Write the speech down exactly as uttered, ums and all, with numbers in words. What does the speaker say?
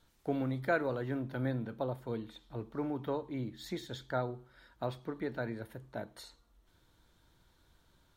Comunicar-ho a l'Ajuntament de Palafolls, al promotor i, si s'escau, als propietaris afectats.